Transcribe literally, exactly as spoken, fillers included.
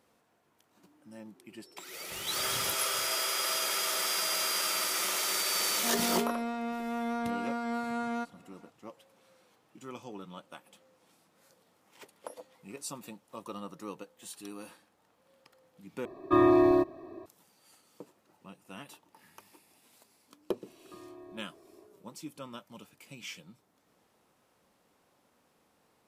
And then you just... There we go. So my drill bit dropped. You drill a hole in like that. You get something... I've got another drill bit just to... Uh, you burn like that. Now, once you've done that modification,